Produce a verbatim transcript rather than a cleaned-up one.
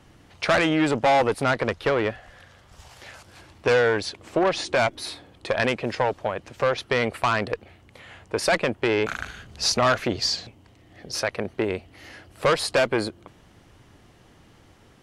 Try to use a ball that's not going to kill you. There's four steps to any control point. The first being find it. The second being snarfies. Second B. First step is